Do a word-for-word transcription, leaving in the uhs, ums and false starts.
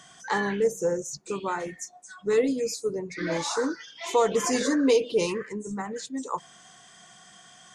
Analysis provides very useful information for decision making in the management of